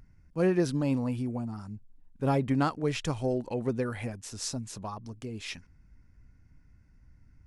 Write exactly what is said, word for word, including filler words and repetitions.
But it is mainly, he went on, that I do not wish to hold over their heads a sense of obligation.